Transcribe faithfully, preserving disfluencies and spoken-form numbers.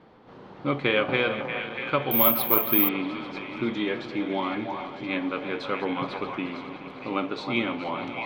Okay, I've had a couple months with the Fuji X T one, and I've had several months with the Olympus E M one.